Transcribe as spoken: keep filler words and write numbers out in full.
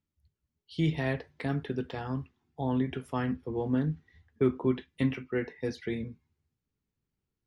He had come to the town only to find a woman who could interpret his dream.